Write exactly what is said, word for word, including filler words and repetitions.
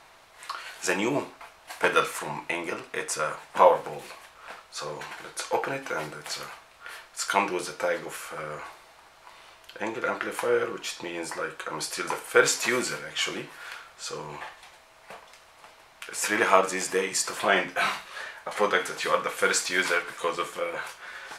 the new pedal from Engel. It's a Powerball. So let's open it, and it's a, it's comes with the tag of uh, Engel amplifier, which means like I'm still the first user actually. So it's really hard these days to find a product that you are the first user because of uh,